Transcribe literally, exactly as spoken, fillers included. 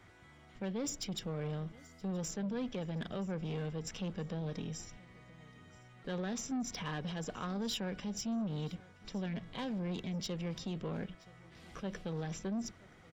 For this tutorial, we will simply give an overview of its capabilities. The Lessons tab has all the shortcuts you need to learn every inch of your keyboard. Click the Lessons